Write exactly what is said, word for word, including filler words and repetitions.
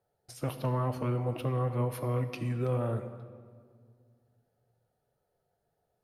استخدام افراد متنوع و فراگیر دارن.